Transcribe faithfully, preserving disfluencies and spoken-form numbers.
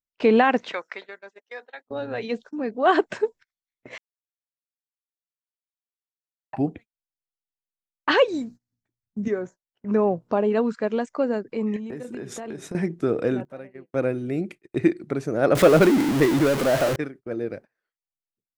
que el archo, que yo no sé qué otra cosa, y es como, ¿what? Pup. ¡Ay! Dios, no, para ir a buscar las cosas en libros Es, es- digitales. exacto, el, La para que tragedia. para el link presionaba la palabra y me iba atrás a ver cuál era.